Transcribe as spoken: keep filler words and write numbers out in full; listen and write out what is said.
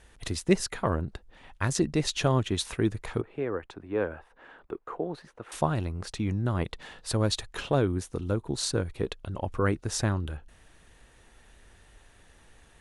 It is this current, as it discharges through the coherer to the earth, that causes the filings to unite so as to close the local circuit and operate the sounder.